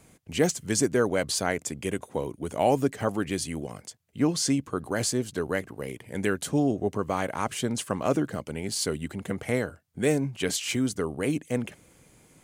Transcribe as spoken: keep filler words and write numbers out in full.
Just visit their website to get a quote with all the coverages you want. You'll see Progressive's direct rate, and their tool will provide options from other companies so you can compare. Then just choose the rate and